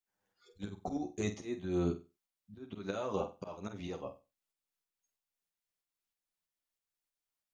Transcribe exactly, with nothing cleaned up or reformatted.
Le coût était de de dollars par navire.